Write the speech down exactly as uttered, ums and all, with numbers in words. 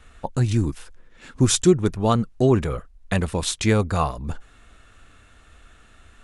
a youth, who stood with one older and of austere garb.